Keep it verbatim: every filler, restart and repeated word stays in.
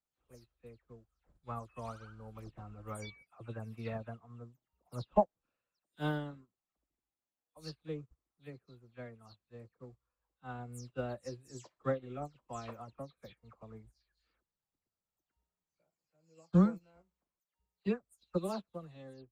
police vehicle while driving normally down the road, other than the air vent on the on the top. Um, obviously, the vehicle is a very nice vehicle and uh, is, is greatly loved by our dog section colleagues. Mm-hmm. Yeah, so the last one here is